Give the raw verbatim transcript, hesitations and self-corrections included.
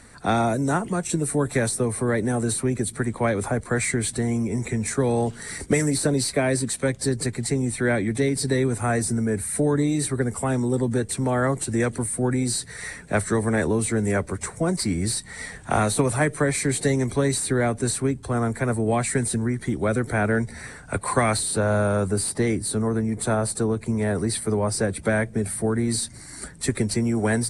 Uh, not much in the forecast, though, for right now this week. It's pretty quiet with high pressure staying in control. Mainly sunny skies expected to continue throughout your day today with highs in the mid forties. We're going to climb a little bit tomorrow to the upper forties after overnight lows are in the upper twenties. Uh, so with high pressure staying in place throughout this week, plan on kind of a wash, rinse, and repeat weather pattern across uh, the state. So northern Utah still looking at, at least for the Wasatch back, mid forties to continue Wednesday.